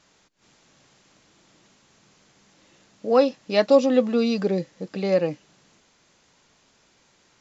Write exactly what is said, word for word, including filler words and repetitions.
ой я тоже люблю игры эклеры